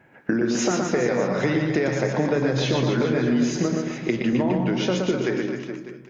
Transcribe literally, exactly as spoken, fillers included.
Le Saint-Père réitère sa condamnation de l'onanisme et du manque de chasteté.